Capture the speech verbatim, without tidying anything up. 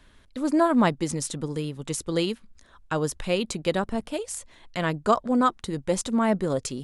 It was none of my business to believe or disbelieve. I was paid to get up her case, and I got one up to the best of my ability.